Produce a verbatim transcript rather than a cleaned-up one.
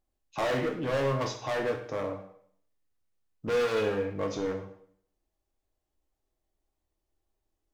발견, 영화관 가서 봐야겠다. 네, 맞아요.